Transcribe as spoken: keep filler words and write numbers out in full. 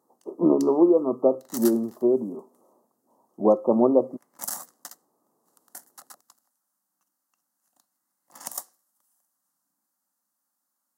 Me lo voy a anotar yo en serio. Guacamole aquí.